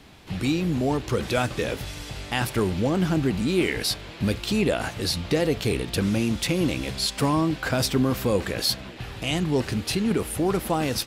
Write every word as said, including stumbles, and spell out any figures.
Being more productive. After one hundred years, Makita is dedicated to maintaining its strong customer focus and will continue to fortify its